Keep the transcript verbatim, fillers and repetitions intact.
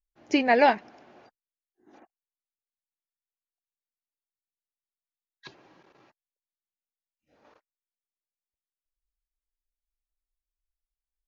Sinaloa.